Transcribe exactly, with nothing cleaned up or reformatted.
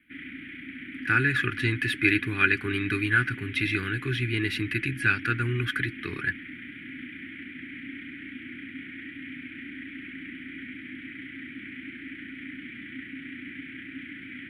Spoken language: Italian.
Tale sorgente spirituale con indovinata concisione così viene sintetizzata da uno scrittore.